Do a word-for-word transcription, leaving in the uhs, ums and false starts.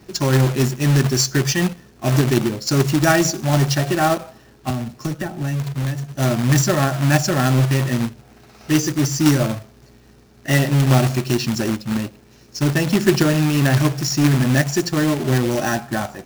tutorial is in the description of the video. So if you guys want to check it out, um, click that link, mess, uh, mess, around, mess around with it, and basically see uh, any modifications that you can make. So thank you for joining me, and I hope to see you in the next tutorial where we'll add graphics.